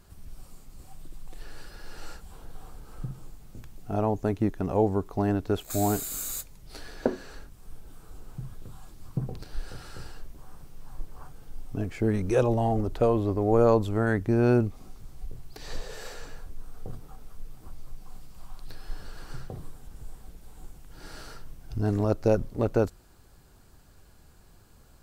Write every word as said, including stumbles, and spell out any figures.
I don't think you can over clean at this point. Make sure you get along the toes of the welds very good. And then let that let that